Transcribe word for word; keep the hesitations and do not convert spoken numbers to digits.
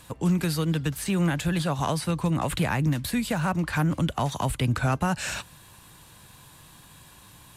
ungesunde Beziehung natürlich auch Auswirkungen auf die eigene Psyche haben kann und auch auf den Körper.